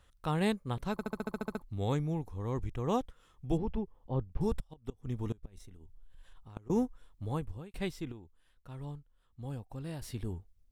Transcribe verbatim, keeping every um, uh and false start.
Current নাথাকাত মই মোৰ ঘৰৰ ভিতৰত বহুতো অদ্ভুত শব্দ শুনিবলৈ পাইছিলোঁ আৰু মই ভয় খাইছিলোঁ কাৰণ মই অকলে আছিলোঁ।